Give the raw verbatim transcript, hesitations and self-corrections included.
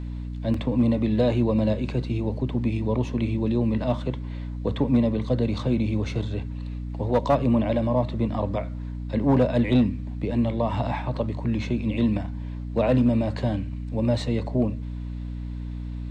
أن تؤمن بالله وملائكته وكتبه ورسله واليوم الآخر، وتؤمن بالقدر خيره وشره. وهو قائم على مراتب أربع: الأولى العلم، بأن الله أحاط بكل شيء علما، وعلم ما كان وما سيكون